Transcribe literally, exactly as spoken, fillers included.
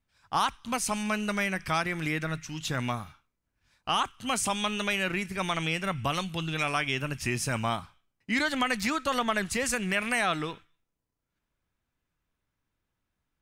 ఆత్మ సంబంధమైన కార్యములు ఏదైనా చూచామా? ఆత్మ సంబంధమైన రీతిగా మనం ఏదైనా బలం పొందుకునేలాగా ఏదైనా చేసామా? ఈరోజు మన జీవితంలో మనం చేసే నిర్ణయాలు